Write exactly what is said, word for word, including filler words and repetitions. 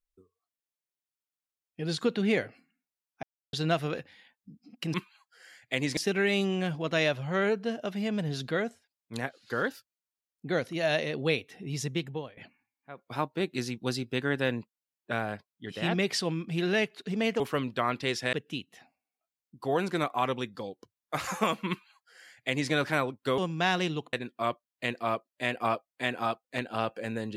It is good to hear. There's enough of it. And he's considering what I have heard of him and his girth. Yeah, girth? Girth, yeah. Weight. He's a big boy. How how big is he? Was he bigger than uh, your dad? He makes some. He like he made a, from Dante's head. Petite. Gordon's gonna audibly gulp, and he's gonna kind of go. O'Malley looked at and up and up and up and up and up, and then just.